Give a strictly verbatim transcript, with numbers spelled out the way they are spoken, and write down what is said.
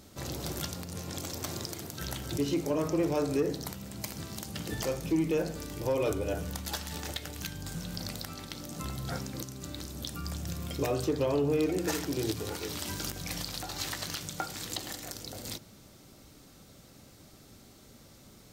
বেশি কড়া করে ভাজলে চচ্চড়িটা ভালো লাগবে না। লালচে ব্রাউন হয়ে গেলে এটাকে তুলে নিতে হবে।